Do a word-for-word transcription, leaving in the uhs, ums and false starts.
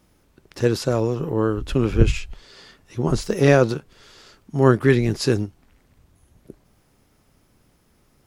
potato salad or tuna fish. He wants to add more ingredients in.